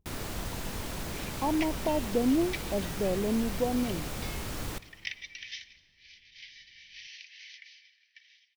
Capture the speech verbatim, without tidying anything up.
Amakpagbemu eve le nugbɔ nɛ.